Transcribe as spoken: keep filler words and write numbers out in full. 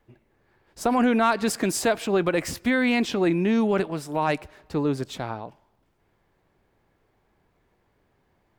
Someone who not just conceptually but experientially knew what it was like to lose a child.